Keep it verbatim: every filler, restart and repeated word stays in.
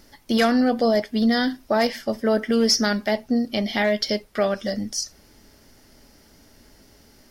The Honourable Edwina, wife of Lord Louis Mountbatten, inherited Broadlands.